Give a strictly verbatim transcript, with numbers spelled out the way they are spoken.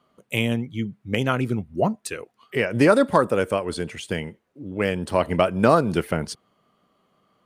and you may not even want to. Yeah. The other part that I thought was interesting when talking about non-defensive